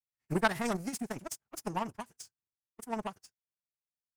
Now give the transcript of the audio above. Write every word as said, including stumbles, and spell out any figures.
And we've got to hang on to these two things. What's, what's the law and the prophets? What's the law and the prophets?